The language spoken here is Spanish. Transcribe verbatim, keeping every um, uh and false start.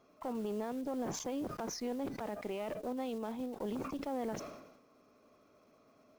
combinando las seis pasiones para crear una imagen holística de la